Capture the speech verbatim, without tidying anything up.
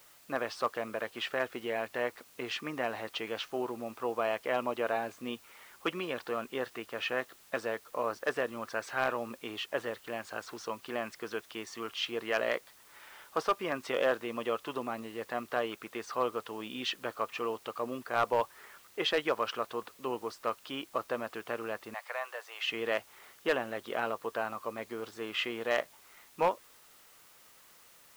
Neves szakemberek is felfigyeltek, és minden lehetséges fórumon próbálják elmagyarázni, hogy miért olyan értékesek ezek az ezernyolcszázhárom és ezerkilencszázhuszonkilenc között készült sírjelek. A Szapiencia Erdély Magyar Tudományegyetem tájépítész hallgatói is bekapcsolódtak a munkába, és egy javaslatot dolgoztak ki a temető területének rendezésére, jelenlegi állapotának a megőrzésére. Ma